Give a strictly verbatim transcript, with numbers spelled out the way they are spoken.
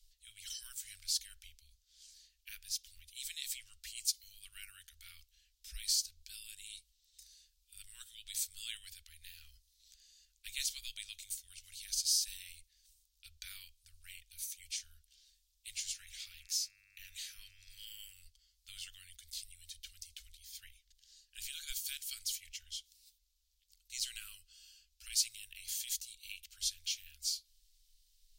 It would be hard for him to scare people at this point. Even if he repeats all the rhetoric about price stability, the market will be familiar with it by now. I guess what they'll be looking for is what he has to say about the rate of future interest rate hikes and how long those are going to continue into twenty twenty-three. And if you look at the Fed funds futures, these are now pricing in a fifty-eight percent chance